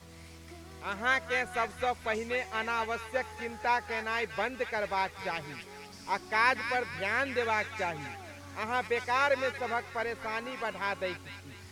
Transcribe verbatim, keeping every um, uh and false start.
अहाँके सबसँ पहिने अनावश्यक चिंता केनाइ बंद करबाक चाही आ काज पर ध्यान देबाक चाही। अहाँ बेकारमे सभक परेशानी बढ़ा दैत छी।